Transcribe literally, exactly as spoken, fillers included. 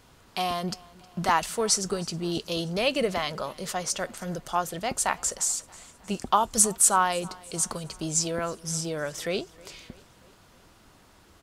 And that force is going to be a negative angle if I start from the positive x-axis. The opposite side is going to be zero, zero, three.